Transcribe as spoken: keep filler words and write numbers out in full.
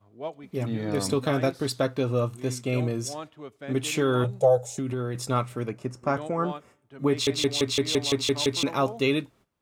what we can yeah. do. There's still kind nice. of that perspective of we this game is mature, anyone. dark shooter. It's not for the kids platform, which is an outdated